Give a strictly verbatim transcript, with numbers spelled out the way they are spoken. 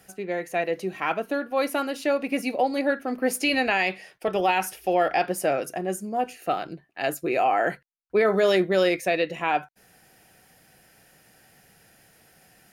must be very excited to have a third voice on the show because you've only heard from Christine and I for the last four episodes. And as much fun as we are, we are really, really excited to have